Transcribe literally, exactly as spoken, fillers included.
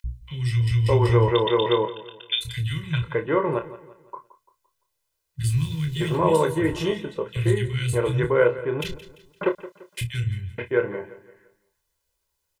Уже, уже, уже. Уже, уже, уже, уже. Каскадерно? Каскадерно? Без малого девять, Без малого девять месяцев, чей, не разгибая спины, в ферме.